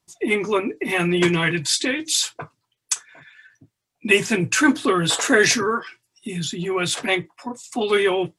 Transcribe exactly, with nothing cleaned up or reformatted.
England and the United States. Nathan Trimpler is treasurer. He is a U S bank portfolio